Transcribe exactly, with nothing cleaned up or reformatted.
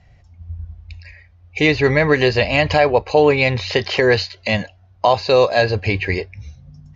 He is remembered as an anti-Walpolean satirist and also as a patriot.